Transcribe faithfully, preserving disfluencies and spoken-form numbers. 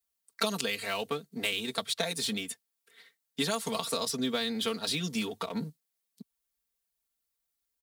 Kan het leger helpen? Nee, de capaciteit is er niet. Je zou verwachten, als het nu bij een, zo'n asieldeal kan,